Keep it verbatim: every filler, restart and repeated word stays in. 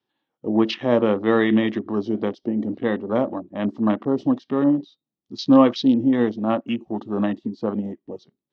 which had a very major blizzard that's being compared to that one. And from my personal experience, the snow I've seen here is not equal to the nineteen seventy-eight blizzard.